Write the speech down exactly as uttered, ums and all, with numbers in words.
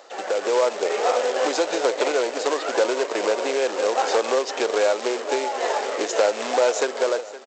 Hospital de Obando. Muy satisfactorio también que son hospitales de primer nivel, ¿no? Que son los que realmente están más cerca de la